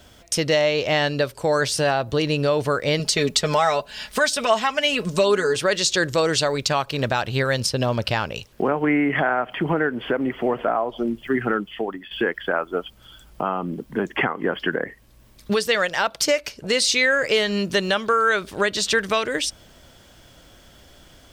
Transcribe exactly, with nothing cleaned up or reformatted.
today and, of course, uh, bleeding over into tomorrow. First of all, how many voters, registered voters, are we talking about here in Sonoma County? Well, we have two hundred seventy-four thousand three hundred forty-six as of um, the count yesterday. Was there an uptick this year in the number of registered voters?